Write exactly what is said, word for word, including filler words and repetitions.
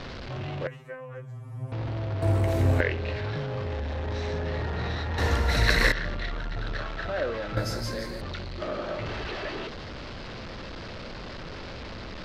Where are you going? Where are you going? Highly unnecessary. Uh,